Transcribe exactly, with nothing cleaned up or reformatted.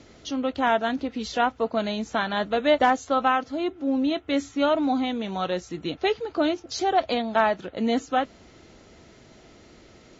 چون رو کردن که پیشرفت بکنه این صنعت و به دستاوردهای بومی بسیار مهمی ما رسیدیم. فکر میکنید چرا اینقدر نسبت